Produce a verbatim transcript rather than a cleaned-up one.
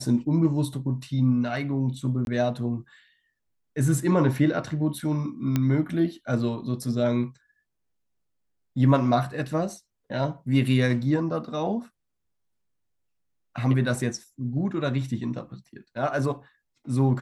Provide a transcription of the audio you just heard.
sind unbewusste Routinen, Neigungen zur Bewertung. Es ist immer eine Fehlattribution möglich, also sozusagen, jemand macht etwas, ja, wir reagieren darauf. Haben wir das jetzt gut oder richtig interpretiert? Ja, also so